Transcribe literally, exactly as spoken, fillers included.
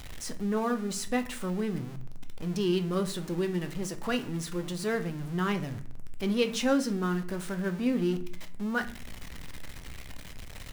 nor respect for women. Indeed, most of the women of his acquaintance were deserving of neither, and he had chosen Monica for her beauty, much